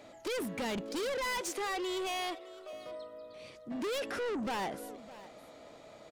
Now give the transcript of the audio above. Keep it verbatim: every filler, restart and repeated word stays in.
किस गढ़ की राजधानी है? देखो बस